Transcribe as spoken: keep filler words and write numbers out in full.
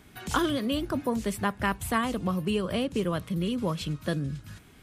អស់លោកអ្នកនាងកំពុងតែស្ដាប់ការផ្សាយរបស់ V O A ពីរដ្ឋធានី Washington